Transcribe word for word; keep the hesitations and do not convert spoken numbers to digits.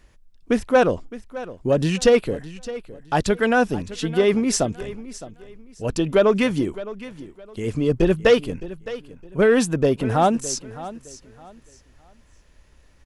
With Gretel. With Gretel. What did you take her? What did you take her? I took her nothing. She gave me something. What did Gretel give you? Gave me a bit of bacon. Where is the bacon, Hans?